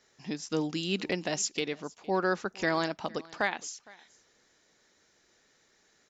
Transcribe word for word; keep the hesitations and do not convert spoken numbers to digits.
who's the lead investigative reporter for Carolina Public Press.